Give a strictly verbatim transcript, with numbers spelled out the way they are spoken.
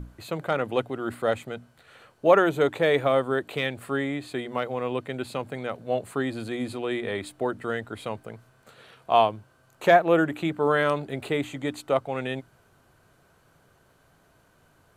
some kind of liquid refreshment. Water is okay, however, it can freeze, so you might want to look into something that won't freeze as easily, a sport drink or something. Um, cat litter to keep around in case you get stuck on an in